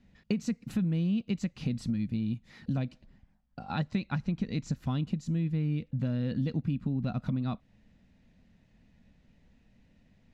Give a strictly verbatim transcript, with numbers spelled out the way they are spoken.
It's a, for me, it's a kids movie. Like, I think I think it's a fine kids movie. The little people that are coming up